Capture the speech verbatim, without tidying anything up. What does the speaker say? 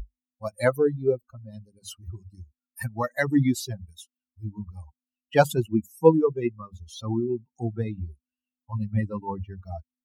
Whatever you have commanded us, we will do. And wherever you send us, we will go. Just as we fully obeyed Moses, so we will obey you. Only may the Lord your God